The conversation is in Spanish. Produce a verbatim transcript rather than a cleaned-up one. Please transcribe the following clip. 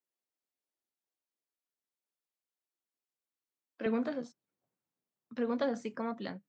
Preguntas as preguntas así como plan